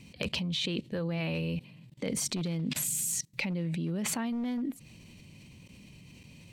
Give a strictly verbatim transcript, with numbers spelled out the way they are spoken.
It can shape the way that students kind of view assignments.